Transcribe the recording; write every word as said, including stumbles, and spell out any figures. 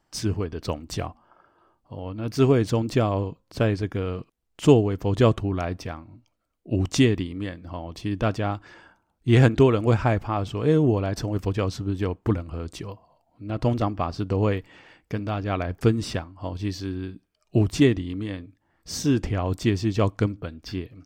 智慧的宗教。哦，那智慧宗教在这个作为佛教徒来讲，五戒里面，哦，其实大家也很多人会害怕说，诶，我来成为佛教是不是就不能喝酒？那通常法师都会跟大家来分享，哦，其实五戒里面四条戒是叫根本戒，